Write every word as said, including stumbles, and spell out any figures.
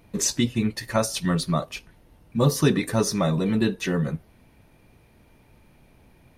avoid speaking to customers much, mostly because of my limited German.